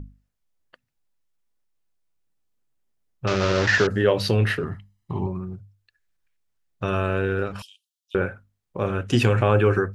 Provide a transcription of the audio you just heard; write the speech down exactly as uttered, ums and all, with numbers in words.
呃，是比较松弛。嗯，呃，对，呃，地球上就是